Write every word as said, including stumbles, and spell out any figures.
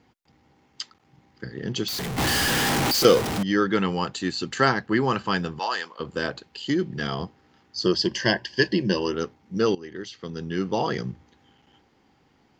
Very interesting. So you're going to want to subtract. We want to find the volume of that cube now. So subtract fifty milliliters from the new volume.